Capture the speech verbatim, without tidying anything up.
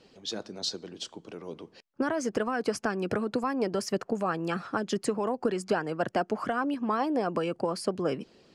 взяти на себе людську природу. Наразі тривають останні приготування до святкування, адже цього року різдвяний вертеп у храмі має неабияку особливість.